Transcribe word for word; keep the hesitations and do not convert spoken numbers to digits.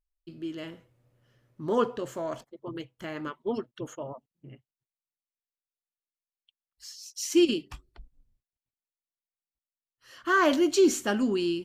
Incredibile. Molto forte come tema, molto forte. S- Sì. Ah, è il regista lui?